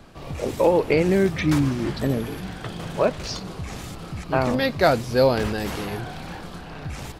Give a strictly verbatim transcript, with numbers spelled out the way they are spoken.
Oh, energy. It's energy. What? You can make Godzilla in that game.